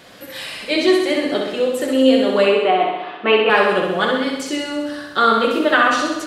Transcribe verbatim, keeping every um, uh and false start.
It just didn't appeal to me in the way that maybe I would have wanted it to. Um, Nicki Minaj looked